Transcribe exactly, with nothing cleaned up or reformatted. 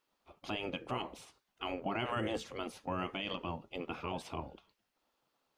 playing the drums and whatever instruments were available in the household.